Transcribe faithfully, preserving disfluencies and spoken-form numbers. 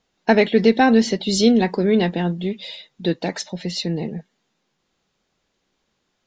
Avec le départ de cette usine, la commune a perdu de taxe professionnelle.